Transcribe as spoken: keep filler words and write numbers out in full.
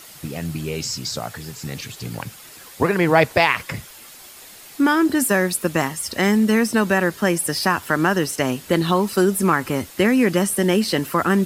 the N B A seesaw because it's an interesting one. We're going to be right back. Mom deserves the best, and there's no better place to shop for Mother's Day than Whole Foods Market. They're your destination for un-